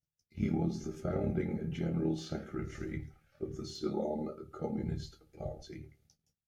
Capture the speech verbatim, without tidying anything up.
He was the founding General Secretary of the Ceylon Communist Party.